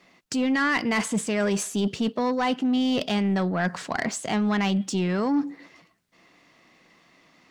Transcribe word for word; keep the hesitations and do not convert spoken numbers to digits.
do not necessarily see people like me in the workforce. And when I do,